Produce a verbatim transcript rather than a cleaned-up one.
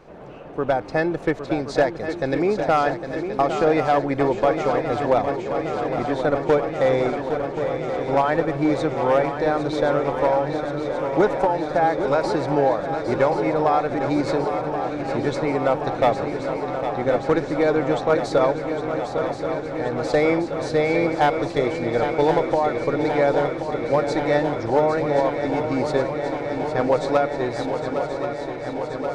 for about ten to fifteen seconds. In the meantime, I'll show you how we do a butt joint as well. You're just going to put a line of adhesive right down the center of the foam. With foam tack, less is more. You don't need a lot of adhesive. You just need enough to cover. You're going to put it together just like so. And the same, same application. You're going to pull them apart, put them together. Once again, drawing off the adhesive. And what's left is